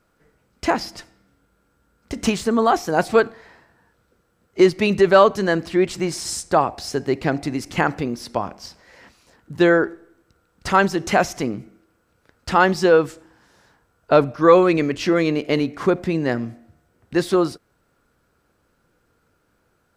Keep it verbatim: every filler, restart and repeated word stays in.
test, to teach them a lesson. That's what is being developed in them through each of these stops that they come to, these camping spots. They're times of testing, times of, of growing and maturing and, and equipping them. This was